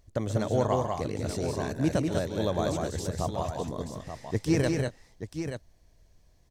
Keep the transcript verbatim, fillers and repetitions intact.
tämmöisenä oraakkelina siinä, että mitä tulee tulevaisuudessa tapahtumaan. Ja kirjat, ja kirjat